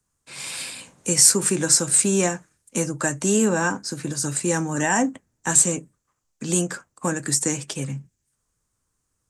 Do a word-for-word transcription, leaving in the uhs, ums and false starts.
Eh, su filosofía educativa, su filosofía moral, hace link con lo que ustedes quieren.